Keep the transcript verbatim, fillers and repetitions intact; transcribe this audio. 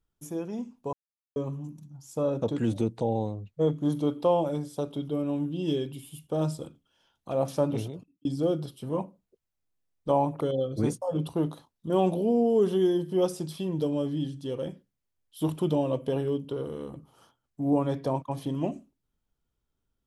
série parce que euh, ça T'as te plus de temps. donne plus de temps et ça te donne envie et du suspense à la fin de chaque euh, épisode, tu vois. Donc, euh, c'est Oui. ça le truc. Mais en gros, j'ai vu assez de films dans ma vie, je dirais. Surtout dans la période euh, où on était en confinement.